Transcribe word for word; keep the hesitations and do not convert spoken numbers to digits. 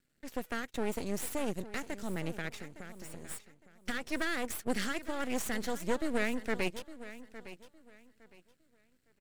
for factories that use safe and ethical manufacturing practices. Pack your bags with high-quality essentials you'll be wearing for vacation.